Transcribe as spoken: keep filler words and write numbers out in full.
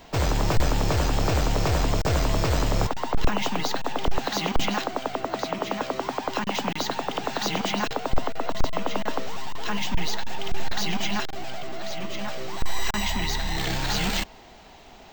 Punishment is good. Punishment is good. Punishment is good. Punishment is good.